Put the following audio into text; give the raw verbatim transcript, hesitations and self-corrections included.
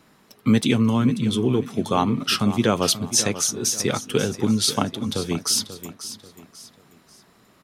Mit ihrem neuen Soloprogramm "Schon wieder was mit Sex" ist sie aktuell bundesweit unterwegs.